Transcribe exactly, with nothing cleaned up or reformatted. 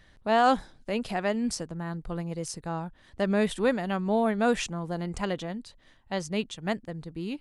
"Well, thank heaven," said the man, pulling at his cigar, "that most women are more emotional than intelligent, as nature meant them to be.